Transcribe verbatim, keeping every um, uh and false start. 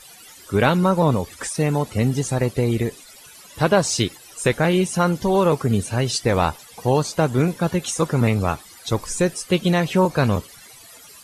グランマ号の複製も展示されている。ただし、世界遺産登録に際しては、こうした文化的側面は、直接的な評価の